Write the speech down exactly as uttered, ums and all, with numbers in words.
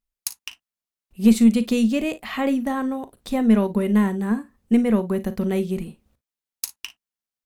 Gĩcunjĩ kĩa igĩrĩ harĩ ithano kĩa mĩrongo ĩnana nĩ mĩrongo ĩtatũ na igĩrĩ